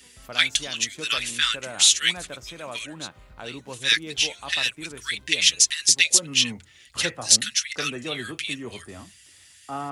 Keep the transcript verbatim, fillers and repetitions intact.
Francia anunció que administrará una tercera vacuna a grupos de riesgo a partir de septiembre. C'est pourquoi nous nous préparons, comme d'ailleurs les autres pays européens,